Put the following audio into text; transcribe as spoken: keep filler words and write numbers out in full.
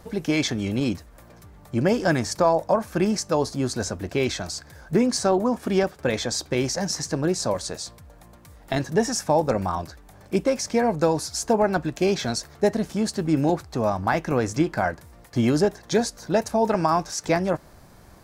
application you need. You may uninstall or freeze those useless applications. Doing so will free up precious space and system resources. And this is folder mount. It takes care of those stubborn applications that refuse to be moved to a micro S D card. To use it, just let folder mount scan your